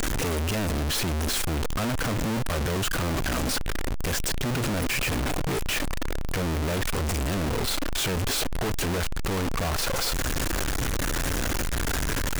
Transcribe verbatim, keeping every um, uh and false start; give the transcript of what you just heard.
They again receive this food unaccompanied by those compounds, destitute of nitrogen, which, during the life of the animals, serve to support the respiratory process.